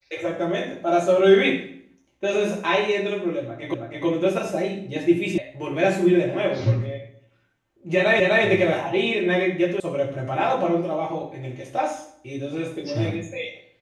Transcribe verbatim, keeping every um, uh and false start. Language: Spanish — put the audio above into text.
Exactamente, para sobrevivir. Entonces ahí entra el problema, que, que cuando tú estás ahí ya es difícil volver a subir de nuevo, porque ya nadie, ya nadie te quiere dejar ir, nadie, ya tú estás sobrepreparado para un trabajo en el que estás, y entonces te pones sí.